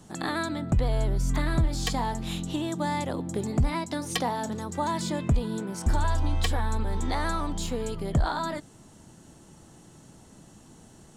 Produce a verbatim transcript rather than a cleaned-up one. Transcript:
I'm embarrassed, I'm in shock. He wide open and that don't stop. And I watch your demons cause me trauma. Now I'm triggered all the